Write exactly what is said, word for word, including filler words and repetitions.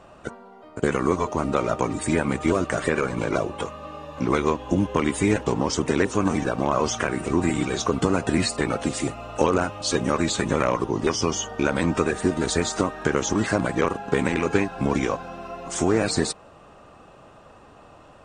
Pero luego cuando la policía metió al cajero en el auto. Luego, un policía tomó su teléfono y llamó a Oscar y Trudy y les contó la triste noticia. Hola, señor y señora orgullosos, lamento decirles esto, pero su hija mayor, Penélope, murió. Fue asesinada.